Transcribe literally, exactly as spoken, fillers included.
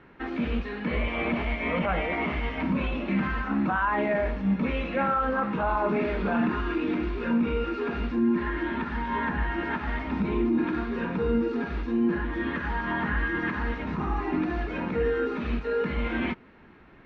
Fire, we gonna party right.